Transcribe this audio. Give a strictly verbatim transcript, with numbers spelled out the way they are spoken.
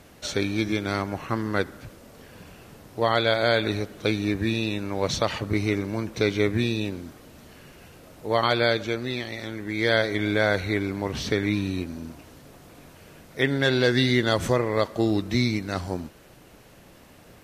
سيدنا محمد وعلى آله الطيبين وصحبه المنتجبين وعلى جميع أنبياء الله المرسلين. إن الذين فرقوا دينهم